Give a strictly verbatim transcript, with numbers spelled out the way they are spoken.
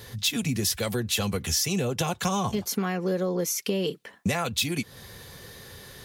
Judy discovered Chumba Casino dot com. It's my little escape. Now Judy...